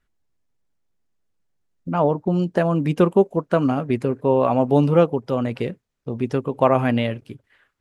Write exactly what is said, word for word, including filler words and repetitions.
না, ওরকম তেমন বিতর্ক করতাম না। বিতর্ক আমার বন্ধুরা করতো অনেকে, তো বিতর্ক করা হয়নি আর কি।